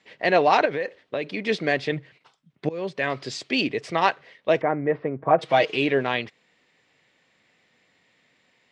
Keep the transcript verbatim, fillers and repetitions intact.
And a lot of it, like you just mentioned, boils down to speed. It's not like I'm missing putts by eight or nine.